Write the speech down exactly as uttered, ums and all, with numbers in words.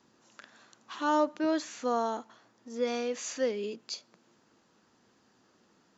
How beautiful they fit!